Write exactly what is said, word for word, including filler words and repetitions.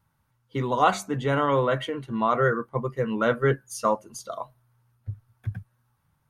He lost the general election to moderate Republican Leverett Saltonstall.